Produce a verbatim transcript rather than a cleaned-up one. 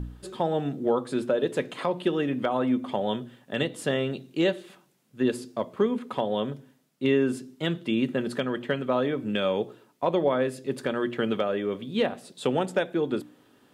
This column works is that it's a calculated value column, and it's saying if this approved column is empty, then it's going to return the value of no. Otherwise, it's going to return the value of yes. So once that field is